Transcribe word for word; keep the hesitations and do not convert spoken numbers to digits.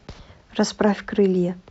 расправь крылья